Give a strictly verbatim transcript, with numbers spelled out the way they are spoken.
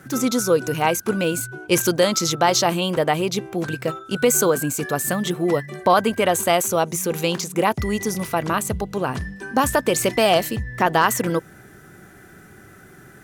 e dezoito reais por mês, estudantes de baixa renda da rede pública e pessoas em situação de rua podem ter acesso a absorventes gratuitos no Farmácia Popular. Basta ter C P F, cadastro no